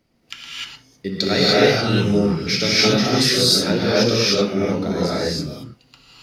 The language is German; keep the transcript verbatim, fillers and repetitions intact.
In drei eigenen Wohnungen stand anschließend eine Hauptstadt Burgeisen.